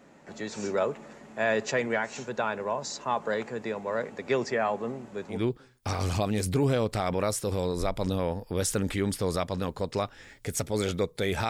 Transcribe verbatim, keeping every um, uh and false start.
Producing We Wrote, uh, Chain Reaction for Diana Ross, Heartbreaker, Dionne Warwick, The Guilty album. With... A hlavne z druhého tábora, z toho západného Western Cume, z toho západného kotla, keď sa pozrieš do tej